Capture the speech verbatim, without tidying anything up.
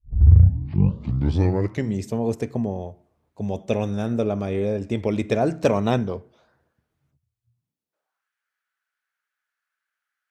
Es normal que mi estómago esté como, como tronando la mayoría del tiempo, literal tronando.